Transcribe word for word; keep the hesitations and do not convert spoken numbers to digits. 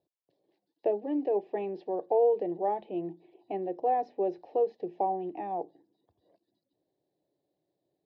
The window frames were old and rotting, and the glass was close to falling out.